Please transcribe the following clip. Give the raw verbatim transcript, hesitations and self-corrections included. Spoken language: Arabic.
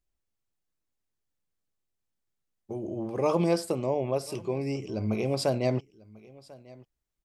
و- وبالرغم يا اسطى ان هو ممثل كوميدي، لما جه مثلا يعمل